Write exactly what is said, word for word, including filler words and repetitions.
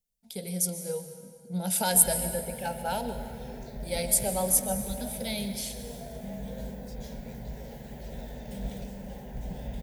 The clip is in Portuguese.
que ele resolveu, uma fase da vida, ter cavalo, e aí os cavalos ficavam lá na frente.